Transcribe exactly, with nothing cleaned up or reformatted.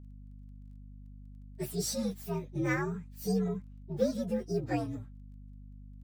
Посвящается Нао, Тиму, Дэвиду и Бену.